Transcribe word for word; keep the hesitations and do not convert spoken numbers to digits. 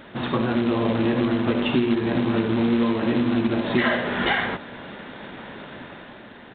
Sfondando ونعم الوكيل ونعم المولى ونعم النصير.